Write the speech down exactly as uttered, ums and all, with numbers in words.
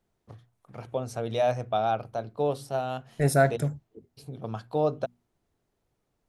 responsabilidades de pagar tal cosa, de Exacto. la mascota.